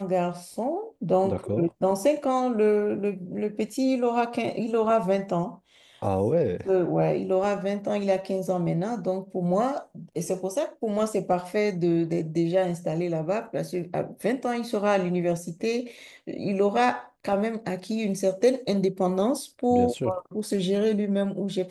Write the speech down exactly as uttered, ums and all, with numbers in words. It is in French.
garçon. Donc, euh, D'accord. dans cinq ans, le, le, le petit, il aura quinze il aura vingt ans. Ah ouais. Euh, ouais, il aura vingt ans, il a quinze ans maintenant. Donc, pour moi, et c'est pour ça que pour moi, c'est parfait de, d'être déjà installé là-bas. Parce qu'à vingt ans, il sera à l'université. Il aura quand même acquis une certaine indépendance Bien pour, sûr. pour se gérer lui-même, où j'ai